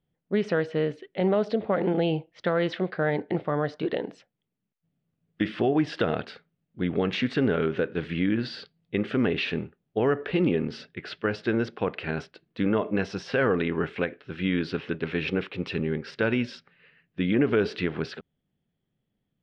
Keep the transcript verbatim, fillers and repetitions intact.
resources, and most importantly, stories from current and former students. Before we start, we want you to know that the views, information, or opinions expressed in this podcast do not necessarily reflect the views of the Division of Continuing Studies, the University of Wisconsin,